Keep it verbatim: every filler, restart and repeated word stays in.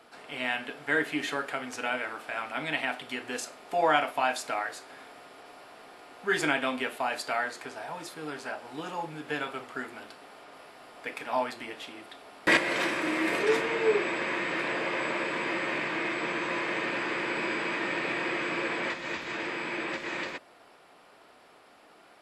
and very few shortcomings that I've ever found. I'm going to have to give this four out of five stars. Reason I don't give five stars because I always feel there's that little bit of improvement that could always be achieved.